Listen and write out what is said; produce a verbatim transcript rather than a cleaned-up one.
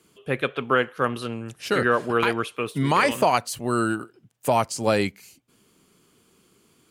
pick up the breadcrumbs and sure. figure out where they I, were supposed to be My going. thoughts were thoughts like